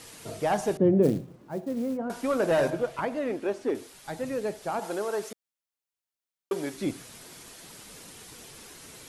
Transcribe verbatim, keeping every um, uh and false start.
gas attendant. I said, ये यहाँ क्यों लगाया? Because I get interested. I tell you, I get charged whenever I see mirchi.